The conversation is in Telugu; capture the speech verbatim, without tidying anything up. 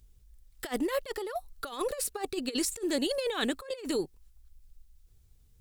కర్ణాటకలో కాంగ్రెస్ పార్టీ గెలుస్తుందని నేను అనుకోలేదు.